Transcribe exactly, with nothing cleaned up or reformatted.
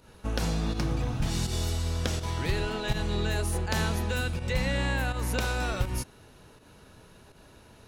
Relentless as the desert.